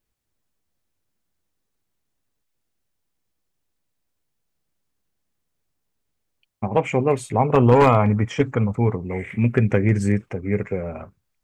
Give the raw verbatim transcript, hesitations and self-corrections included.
ما اعرفش والله، بس العمرة اللي هو يعني بيتشك الموتور، لو ممكن تغيير زيت، تغيير